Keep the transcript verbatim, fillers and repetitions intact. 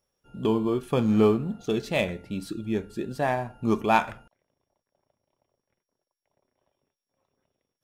Đối với phần lớn giới trẻ thì sự việc diễn ra ngược lại.